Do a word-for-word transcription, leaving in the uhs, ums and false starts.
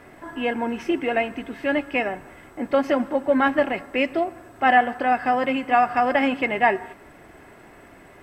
Y el municipio, las instituciones quedan. Entonces, un poco más de respeto para los trabajadores y trabajadoras en general.